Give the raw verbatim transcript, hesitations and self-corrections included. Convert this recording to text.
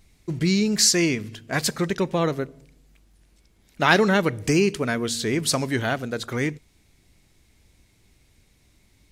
to being saved. That's a critical part of it. Now, I don't have a date when I was saved. Some of you have, and that's great.